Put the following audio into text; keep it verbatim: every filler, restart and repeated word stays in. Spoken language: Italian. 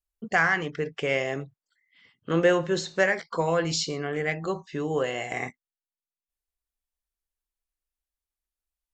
lontani perché non bevo più superalcolici, non li reggo più e